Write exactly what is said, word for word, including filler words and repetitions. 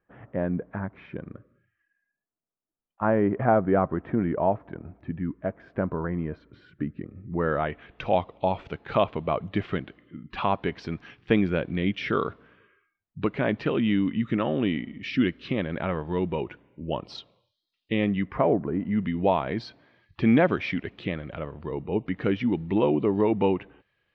and action. I have the opportunity often to do extemporaneous speaking, where I talk off the cuff about different topics and things of that nature. But can I tell you, you can only shoot a cannon out of a rowboat once. And you probably, you'd be wise to never shoot a cannon out of a rowboat, because you will blow the rowboat